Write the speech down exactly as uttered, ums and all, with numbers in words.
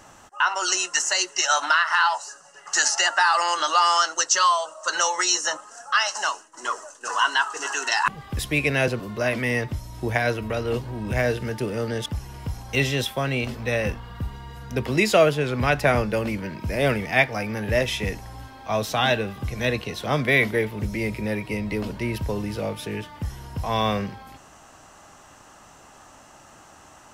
I'm gonna leave the safety of my house to step out on the lawn with y'all for no reason. I ain't, no, no, no, I'm not gonna do that. Speaking as a black man who has a brother who has mental illness, it's just funny that the police officers in my town don't even, they don't even act like none of that shit outside of Connecticut. So I'm very grateful to be in Connecticut and deal with these police officers. Um,